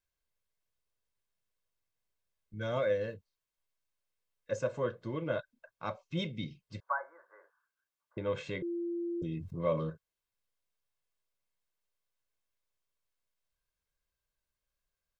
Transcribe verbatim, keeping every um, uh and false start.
Não, é. Essa fortuna, a P I B de países que não chega no valor.